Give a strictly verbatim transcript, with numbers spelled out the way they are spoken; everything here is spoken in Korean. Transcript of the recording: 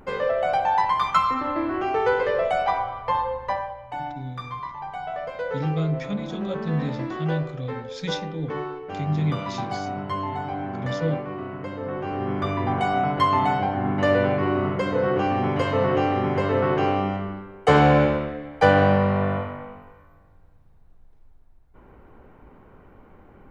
그 일반 편의점 같은 데서 파는 그런 스시도 굉장히 맛이 있어요. 그래서